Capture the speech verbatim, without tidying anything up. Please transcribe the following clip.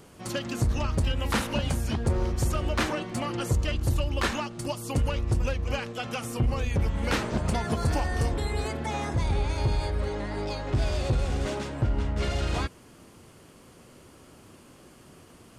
Take his clock and I'm Swayze. Celebrate my escape, solar block, bust some weight. Lay back, I got some money to make, motherfucker.